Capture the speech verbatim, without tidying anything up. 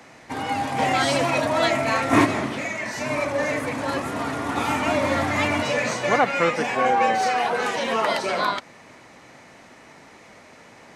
What a perfect day, though.